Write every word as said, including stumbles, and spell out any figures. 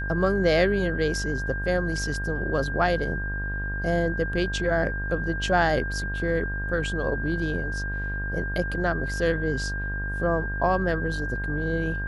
Among the Aryan races, the family system was widened, and the patriarch of the tribe secured personal obedience and economic service from all members of the community.